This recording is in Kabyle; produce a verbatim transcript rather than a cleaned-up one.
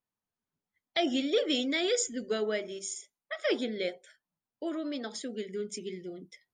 Agellid yenna-as deg wawal-is: A tagellidt, ur umineɣ s ugeldun d tgeldunt.